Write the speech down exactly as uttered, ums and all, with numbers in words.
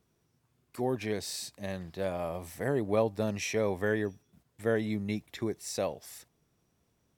gorgeous and uh, very well done show. Very, very unique to itself.